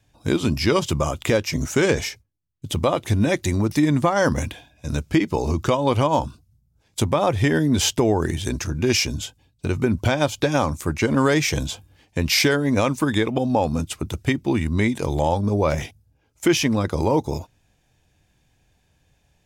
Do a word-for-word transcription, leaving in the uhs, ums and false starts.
isn't just about catching fish. It's about connecting with the environment and the people who call it home. It's about hearing the stories and traditions that have been passed down for generations and sharing unforgettable moments with the people you meet along the way. Fishing like a local